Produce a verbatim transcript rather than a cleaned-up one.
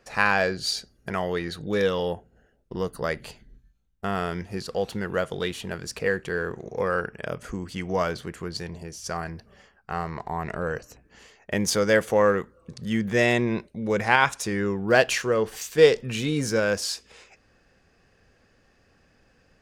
has and always will look like um, his ultimate revelation of his character or of who he was, which was in his son um, on Earth. And so therefore, you then would have to retrofit Jesus